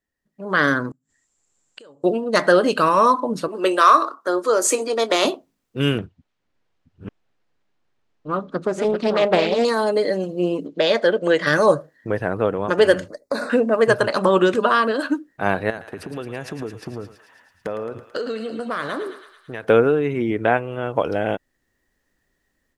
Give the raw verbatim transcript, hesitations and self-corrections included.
Nhưng mà, kiểu, cũng nhà tớ thì có không sống một mình nó, tớ vừa sinh thêm em bé. Ừm. Đó, tớ vừa sinh thêm em bé, ơ, nên là, ừm, bé nhà tớ được mười tháng rồi. mười tháng rồi, đúng không? Mà bây giờ Ừm. mà bây giờ tớ lại có bầu đứa thứ ba nữa. À, thế à? Thế chúc mừng nhá, chúc mừng, chúc mừng. Tớ Ừ, nhưng vất vả lắm. Nhà tớ thì đang, ơ, gọi là